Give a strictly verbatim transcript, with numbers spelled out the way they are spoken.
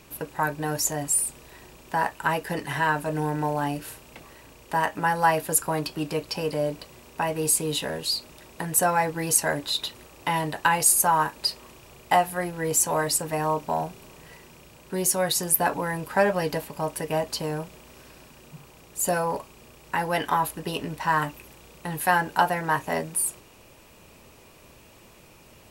the prognosis that I couldn't have a normal life, that my life was going to be dictated by these seizures. And so I researched and I sought every resource available, resources that were incredibly difficult to get to. So I went off the beaten path and found other methods.